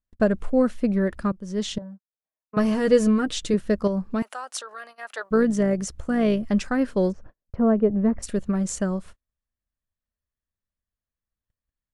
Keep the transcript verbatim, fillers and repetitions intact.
but a poor figure at composition. My head is much too fickle. My thoughts are running after birds' eggs, play, and trifles, till I get vexed with myself.